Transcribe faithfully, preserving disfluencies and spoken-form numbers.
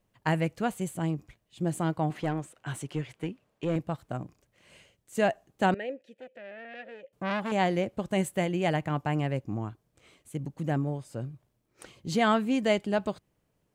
Avec toi, c'est simple. Je me sens en confiance, en sécurité et importante. Tu as, t'as même quitté Montréalais pour t'installer à la campagne avec moi. C'est beaucoup d'amour, ça. J'ai envie d'être là pour